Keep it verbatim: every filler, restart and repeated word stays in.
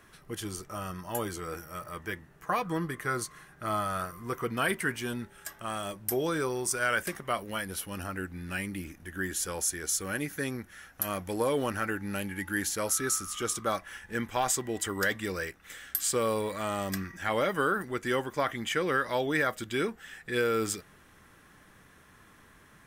which is um, always a, a big problem because uh, liquid nitrogen uh, boils at, I think, about minus one hundred ninety degrees Celsius. So anything uh, below one hundred ninety degrees Celsius, it's just about impossible to regulate. So, um, however, with the overclocking chiller, all we have to do is